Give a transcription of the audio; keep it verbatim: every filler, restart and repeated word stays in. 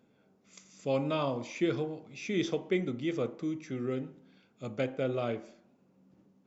for now she she is hoping to give her two children a better life